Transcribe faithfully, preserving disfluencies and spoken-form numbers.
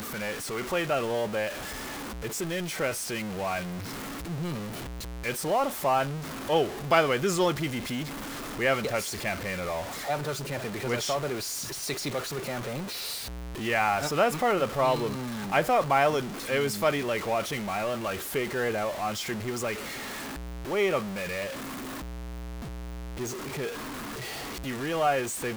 Infinite, so we played that a little bit. It's an interesting one. Mm-hmm. It's a lot of fun. Oh, by the way, this is only PvP. We haven't yes. touched the campaign at all. I haven't touched the campaign because Which, I saw that it was sixty bucks for the campaign. Yeah, so that's part of the problem. Mm. I thought Mylan, it was funny like watching Mylan like figure it out on stream. He was like, wait a minute. He's, he realized they've